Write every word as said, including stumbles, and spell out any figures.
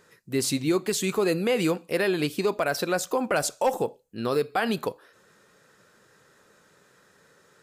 decidió que su hijo de en medio era el elegido para hacer las compras. Ojo, no de pánico,